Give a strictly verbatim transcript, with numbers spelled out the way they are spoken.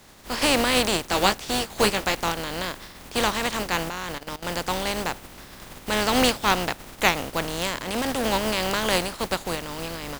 ก็เฮ้ยไม่ดิแต่ว่าที่คุยกันไปตอนนั้นน่ะที่เราให้ไปทำการบ้านน่ะน้องมันจะต้องเล่นแบบมันจะต้องมีความแบบแกร่งกว่านี้อ่ะอันนี้มันดูงองแงงมากเลยนี่คือไปคุยกับน้องยังไงมา